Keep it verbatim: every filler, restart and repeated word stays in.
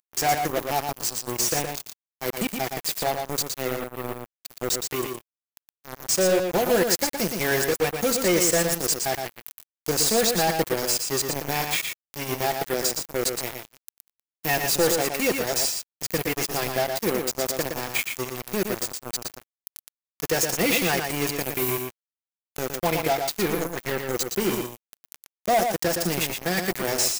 exactly what happens is we send I P packets from host A to host B. So what we're expecting here is that when host A sends this packet, the source M A C address is going to match the M A C address of host A. And the source I P address is going to be this nine dot two, so that's going to match the I P address of host A. The destination I P is going to be the twenty dot two over here at host B, but the destination M A C address